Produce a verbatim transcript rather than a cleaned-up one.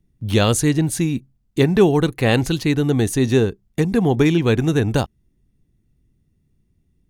Gas agency എന്റെ order cancel ചെയ്തെന്ന message എന്റെ മൊബൈലിൽ വരുന്നതെന്താ?